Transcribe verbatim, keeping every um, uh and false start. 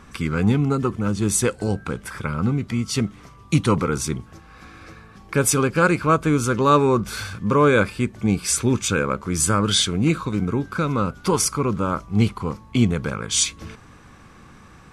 Kivanjem nadoknađuje se opet hranom i pićem, i to brzim. Kad se lekari hvataju za glavu od broja hitnih slučajeva koji završe u njihovim rukama, to skoro da niko i ne beleži.